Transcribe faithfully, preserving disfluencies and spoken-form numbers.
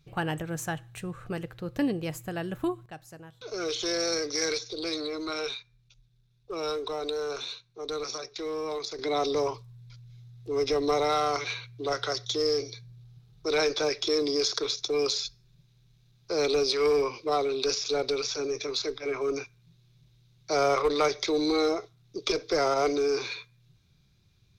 እንኳን አደረሳችሁ መልእክቶትን እንዲያስተላልፉ ጋብዘናል። እሺ ገርስትልኝ እንኳን አደረሳችሁ አመሰግናለሁ። መጀመሪያ ላካችን መድኃኒታችን ኢየሱስ ክርስቶስ ለዚሁ በዓል ደስ ስላደረሰን የተመሰገነ ይሁን። ሁላችሁም ኢትዮጵያውያን